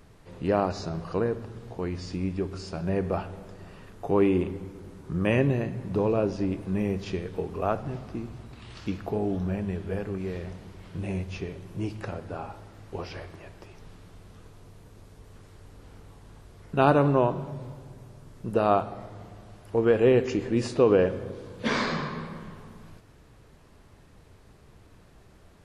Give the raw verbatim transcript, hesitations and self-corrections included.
Ja sam hleb koji siđog sa neba, koji mene dolazi neće ogladneti i ko u mene veruje neće nikada ožednjeti. Naravno da ove reči Hristove